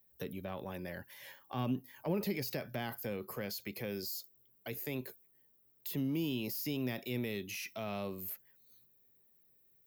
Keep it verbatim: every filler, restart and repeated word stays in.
that you've outlined there. Um, I want to take a step back, though, Chris, because I think, to me, seeing that image of